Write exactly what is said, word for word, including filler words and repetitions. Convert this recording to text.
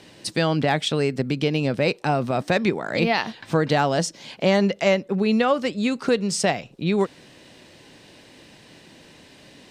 It's filmed actually at the beginning of eight, of uh, February yeah. for Dallas. And and we know that you couldn't say. You were